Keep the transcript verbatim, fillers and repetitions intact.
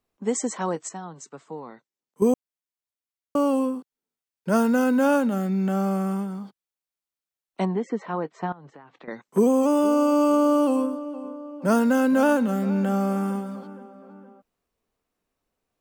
This is how it sounds before. Ooh, ooh, na na na na na. And this is how it sounds after. Ooh, na na na na na.